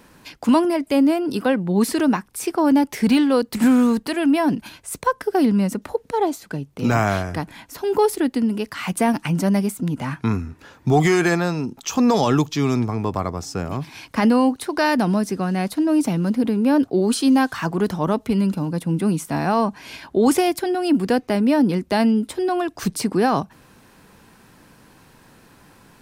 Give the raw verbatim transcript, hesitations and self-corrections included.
구멍 낼 때는 이걸 못으로 막 치거나 드릴로 두루루 뚫으면 스파크가 일면서 폭발할 수가 있대요. 네. 그러니까 송곳으로 뚫는 게 가장 안전하겠습니다. 음, 목요일에는 촛농 얼룩 지우는 방법 알아봤어요. 간혹 초가 넘어지거나 촛농이 잘못 흐르면 옷이나 가구를 더럽히는 경우가 종종 있어요. 옷에 촛농이 묻었다면 일단 촛농을 굳히고요.